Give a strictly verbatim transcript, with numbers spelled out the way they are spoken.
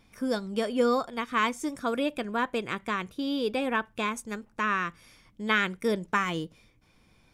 เคืองเยอะๆนะคะซึ่งเขาเรียกกันว่าเป็นอาการที่ได้รับแก๊สน้ำตานานเกินไป